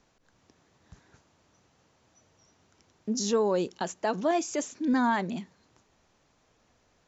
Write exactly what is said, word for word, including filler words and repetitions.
джой оставайся с нами